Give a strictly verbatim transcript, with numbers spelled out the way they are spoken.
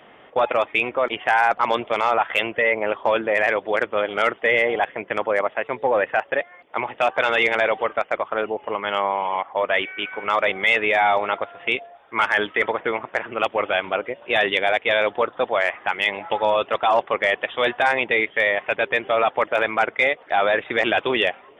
cuatro o cinco y se ha amontonado la gente en el hall del aeropuerto del norte y la gente no podía pasar. Es un poco desastre. Hemos estado esperando allí en el aeropuerto hasta coger el bus por lo menos hora y pico, una hora y media o una cosa así, más el tiempo que estuvimos esperando la puerta de embarque. Y al llegar aquí al aeropuerto, pues también un poco trocados porque te sueltan y te dicen, estate atento a las puertas de embarque a ver si ves la tuya.